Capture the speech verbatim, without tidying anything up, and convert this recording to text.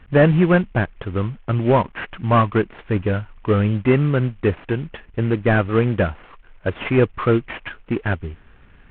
Then he went back to them and watched Margaret's figure growing dim and distant in the gathering dusk as she approached the abbey.